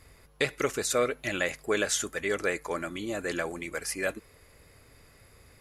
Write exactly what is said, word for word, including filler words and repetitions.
Es profesor en la Escuela Superior de Economía de la Universidad.